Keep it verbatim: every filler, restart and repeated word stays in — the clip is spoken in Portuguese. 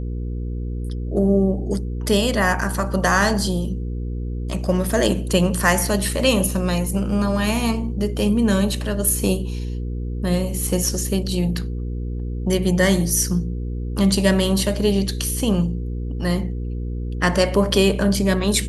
O, o ter a, a faculdade, é como eu falei, tem, faz sua diferença, mas n- não é determinante para você, né, ser sucedido devido a isso. Antigamente, eu acredito que sim, né? Até porque antigamente